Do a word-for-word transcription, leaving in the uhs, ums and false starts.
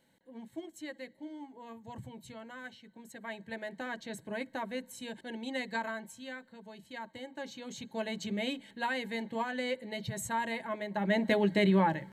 În funcție de cum vor funcționa și cum se va implementa acest proiect, aveți în mine garanția că voi fi atentă și eu și colegii mei la eventuale necesare amendamente ulterioare.